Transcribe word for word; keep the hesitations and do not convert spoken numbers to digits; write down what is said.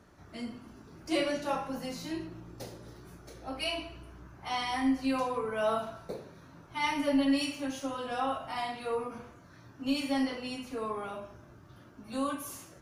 in tabletop position. Okay, and your uh, hands underneath your shoulder and your knees underneath your uh, glutes.